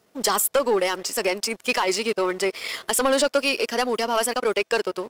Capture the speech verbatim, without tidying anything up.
जास्त गोड आहे, आमची सगळ्यांची इतकी काळजी घेतो, म्हणजे असं म्हणू शकतो की एखाद्या मोठ्या भावासारखा प्रोटेक्ट करतो तो.